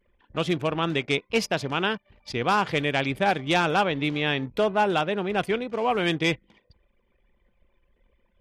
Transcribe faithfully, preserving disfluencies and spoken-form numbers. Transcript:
Nos informan de que esta semana se va a generalizar ya la vendimia en toda la denominación y probablemente